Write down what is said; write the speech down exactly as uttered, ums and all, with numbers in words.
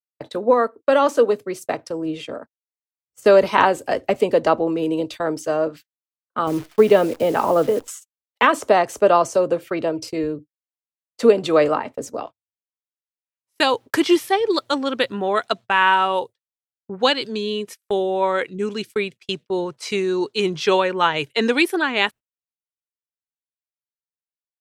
to work, but also with respect to leisure. So it has, a, I think, a double meaning in terms of um, freedom in all of its aspects, but also the freedom to to enjoy life as well. So could you say a little bit more about what it means for newly freed people to enjoy life? And the reason I ask